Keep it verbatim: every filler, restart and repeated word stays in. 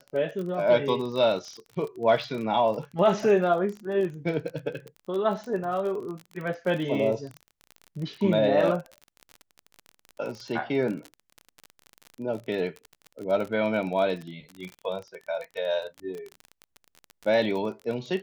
peças eu apanhei. É, todas as... O arsenal. O arsenal, isso mesmo. Todo o arsenal eu, eu tive a experiência. De chinela. Eu sei ah. que... Não, que... Agora veio uma memória de, de infância, cara, que é de... Velho, eu não sei